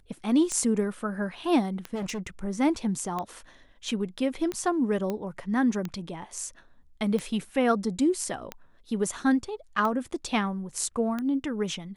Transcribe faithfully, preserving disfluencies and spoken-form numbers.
If any suitor for her hand ventured to present himself, she would give him some riddle or conundrum to guess, and if he failed to do so, he was hunted out of the town with scorn and derision.